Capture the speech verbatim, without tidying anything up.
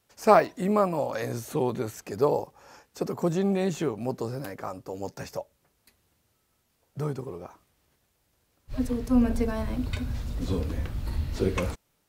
さあ今の演奏ですけどちょっと個人練習もっとせないかんと思った人どういうところがまず音を間違えないことそうねそれから